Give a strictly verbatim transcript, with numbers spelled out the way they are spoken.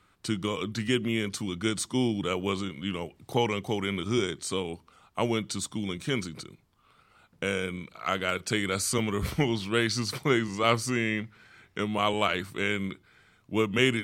to go to get me into a good school that wasn't, you know, quote unquote in the hood. So I went to school in Kensington, and I got to tell you that's some of the most racist places I've seen in my life. And what made it